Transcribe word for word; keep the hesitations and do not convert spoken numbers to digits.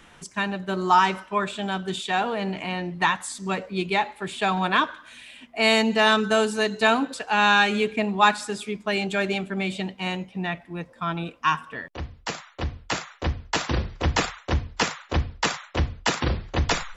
It's kind of the live portion of the show, and, and that's what you get for showing up. And um, those that don't, uh, you can watch this replay, enjoy the information, and connect with Connie after.